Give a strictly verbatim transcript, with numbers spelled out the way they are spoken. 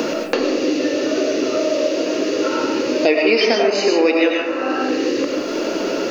Афиша на сегодня.